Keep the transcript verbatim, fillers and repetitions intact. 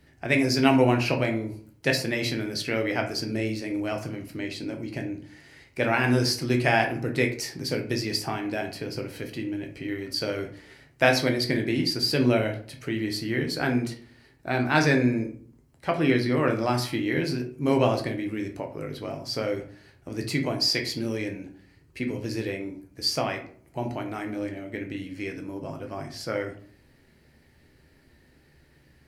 I think as the number one shopping destination in Australia, we have this amazing wealth of information that we can get our analysts to look at and predict the sort of busiest time down to a sort of fifteen minute period. So that's when it's going to be. So similar to previous years. And um, as in a couple of years ago or in the last few years, mobile is going to be really popular as well. So of the two point six million people visiting the site, one point nine million are going to be via the mobile device. So